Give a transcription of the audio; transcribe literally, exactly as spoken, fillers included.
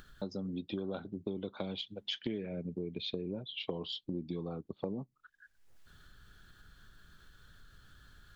Bazen videolarda da öyle karşıma çıkıyor yani böyle şeyler. Shorts videolarda falan.